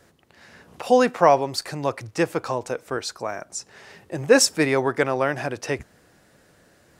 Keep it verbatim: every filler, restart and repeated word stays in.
Pulley problems can look difficult at first glance. In this video, we're going to learn how to take